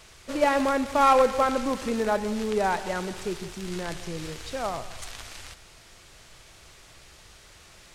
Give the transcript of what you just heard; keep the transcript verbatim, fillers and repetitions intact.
The I man forward from the Brooklyn to the New York, there I'm going to take it in and tell you, sure.